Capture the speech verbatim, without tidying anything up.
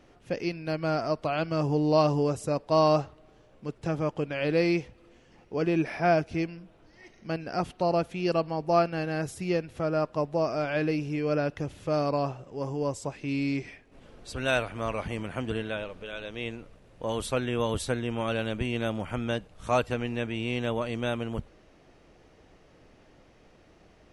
فإنما أطعمه الله وسقاه، متفق عليه. وللحاكم: من أفطر في رمضان ناسيا فلا قضاء عليه ولا كفارة، وهو صحيح. بسم الله الرحمن الرحيم، الحمد لله رب العالمين، وأصلي وأسلم على نبينا محمد خاتم النبيين وإمام المتقين